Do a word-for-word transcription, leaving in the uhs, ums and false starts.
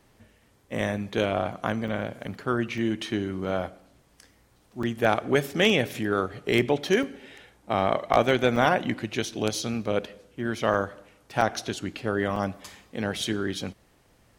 And uh, I'm going to encourage you to uh, read that with me if you're able to. Uh, other than that, you could just listen, but here's our text as we carry on in our series. And